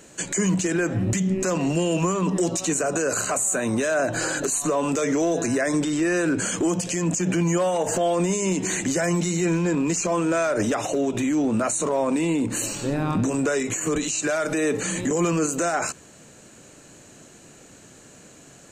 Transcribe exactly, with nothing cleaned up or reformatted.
Kun kelib bitta mo'min o'tkazadi hassanga. Islomda yo'q yangi yil, o'tkinchi dunyo foni, yangi yilni nishonlar yahudi yu nasroniy. Bunday kufr ishlar deb yo'limizda